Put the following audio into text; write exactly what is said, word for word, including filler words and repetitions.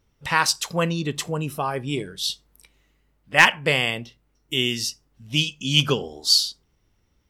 past twenty to twenty-five years. That band is the Eagles.